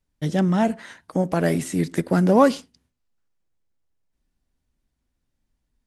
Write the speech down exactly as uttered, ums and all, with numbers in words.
a llamar como para decirte cuándo voy.